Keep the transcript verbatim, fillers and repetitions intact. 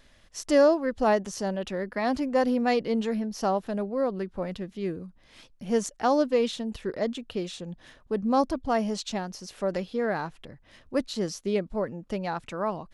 "Still," replied the senator, "granting that he might injure himself in a worldly point of view, his elevation through education would multiply his chances for the hereafter, which is the important thing after all.